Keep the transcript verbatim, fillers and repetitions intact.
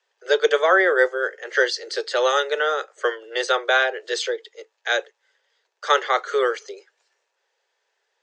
The Godavari River enters into Telangana from Nizamabad district at Kandhakurthi.